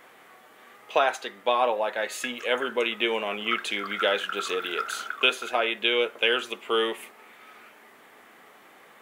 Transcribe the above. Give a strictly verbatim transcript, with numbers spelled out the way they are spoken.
plastic bottle like I see everybody doing on YouTube, you guys are just idiots. This is how you do it. There's the proof.